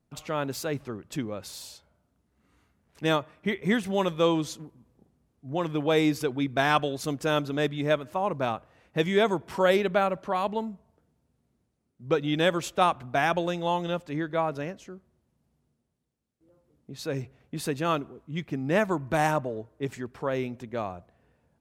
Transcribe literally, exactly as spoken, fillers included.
God's trying to say through it to us. Now, here, here's one of those, one of the ways that we babble sometimes that maybe you haven't thought about. Have you ever prayed about a problem, but you never stopped babbling long enough to hear God's answer? You say, you say, John, you can never babble if you're praying to God.